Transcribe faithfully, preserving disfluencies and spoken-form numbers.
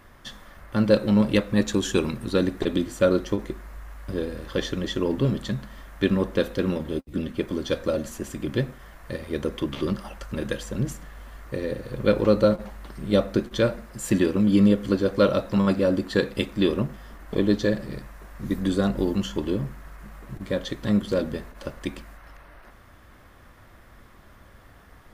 Ben de onu yapmaya çalışıyorum. Özellikle bilgisayarda çok e, haşır neşir olduğum için bir not defterim oluyor. Günlük yapılacaklar listesi gibi e, ya da to-do'nun artık ne derseniz. E, ve orada yaptıkça siliyorum. Yeni yapılacaklar aklıma geldikçe ekliyorum. Böylece e, bir düzen olmuş oluyor. Gerçekten güzel bir taktik.